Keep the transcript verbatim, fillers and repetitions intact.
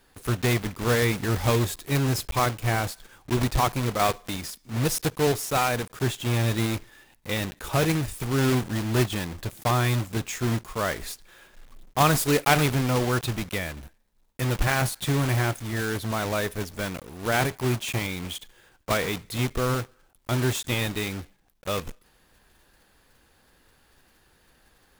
For David Gray, your host, in this podcast, we'll be talking about the mystical side of Christianity and cutting through religion to find the true Christ. Honestly, I don't even know where to begin. In the past two and a half years, my life has been radically changed by a deeper understanding of